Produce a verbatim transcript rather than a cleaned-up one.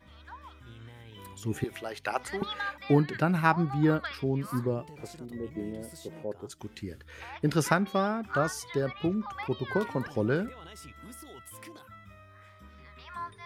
So viel vielleicht dazu. Und dann haben wir schon über verschiedene Dinge sofort diskutiert. Interessant war, dass der Punkt Protokollkontrolle